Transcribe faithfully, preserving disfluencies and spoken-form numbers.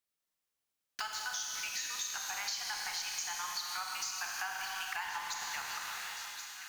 Tots dos sufixos apareixen afegits en noms propis per tal d'indicar noms de lloc.